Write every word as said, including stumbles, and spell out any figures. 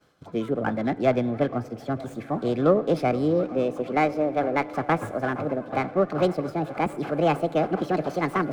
Des jours au lendemain, il y a de nouvelles constructions qui s'y font et l'eau est charriée de ce village vers le lac. Ça passe aux alentours de l'hôpital. Pour trouver une solution efficace, il faudrait assez que nous puissions réfléchir ensemble.